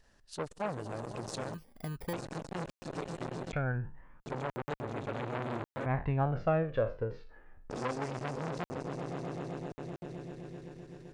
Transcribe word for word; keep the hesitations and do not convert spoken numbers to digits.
So far as I was concerned, until turn acting on the side of justice.